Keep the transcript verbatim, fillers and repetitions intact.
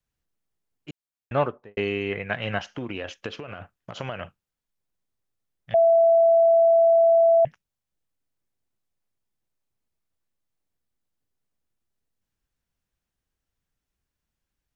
Norte, en, en Asturias, ¿te suena? Más o menos.